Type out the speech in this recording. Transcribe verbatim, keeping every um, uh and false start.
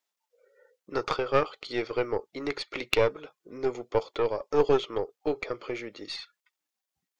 Notre erreur, qui est vraiment inexplicable, ne vous portera heureusement aucun préjudice.